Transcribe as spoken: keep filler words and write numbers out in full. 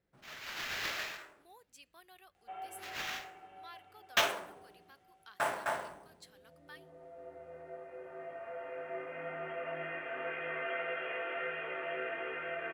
ମୋ ଜୀବନର ଉଦ୍ଦେଶ୍ୟ ମାର୍ଗଦର୍ଶନ କରିବାକୁ ଆଶାର ଏକ ଝଲକ ପାଇଁ